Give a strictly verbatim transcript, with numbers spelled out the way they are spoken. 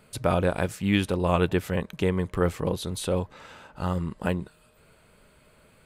about it. I've used a lot of different gaming peripherals, and so um, I